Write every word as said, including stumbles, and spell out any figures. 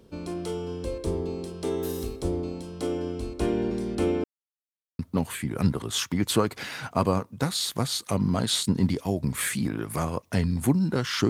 Noch viel anderes Spielzeug, aber das, was am meisten in die Augen fiel, war ein wunderschönes